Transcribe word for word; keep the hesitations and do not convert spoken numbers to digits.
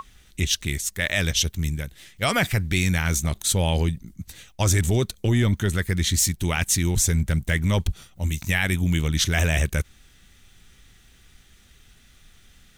és készke, elesett minden. Ja, meg hát bénáznak, szóval, hogy azért volt olyan közlekedési szituáció szerintem tegnap, amit nyári gumival is le lehetett